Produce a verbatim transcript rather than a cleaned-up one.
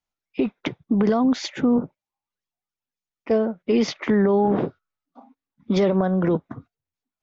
It belongs to the East Low German group.